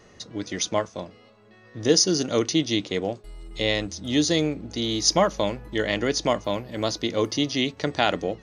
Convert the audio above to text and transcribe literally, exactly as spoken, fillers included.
with your smartphone. This is an O T G cable, and using the smartphone, your Android smartphone, it must be O T G compatible.